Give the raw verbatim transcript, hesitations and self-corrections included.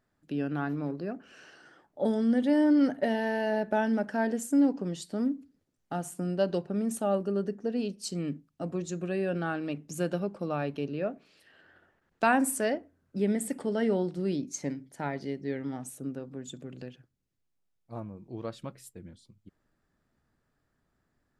bir yönelme oluyor. Onların eee, ben makalesini okumuştum. Aslında dopamin salgıladıkları için abur cubura yönelmek bize daha kolay geliyor. Bense yemesi kolay olduğu için tercih ediyorum aslında abur cuburları. Anladım. Uğraşmak istemiyorsun.